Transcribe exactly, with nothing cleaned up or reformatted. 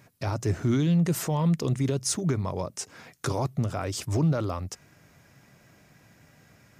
Er hatte Höhlen geformt und wieder zugemauert. Grottenreich, Wunderland.